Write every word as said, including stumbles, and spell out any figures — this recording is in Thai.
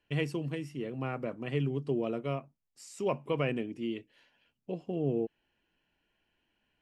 ไม่ให้ซุ่มให้เสียงมาแบบไม่ให้รู้ตัวแล้วก็สวบเข้าไปหนึ่งทีโอ้โห